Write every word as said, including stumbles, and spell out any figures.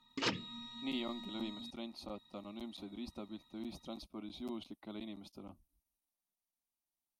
Nii ongi levimas trend saata anonüümseid riistapilte ühistranspordis juhuslikele inimestele.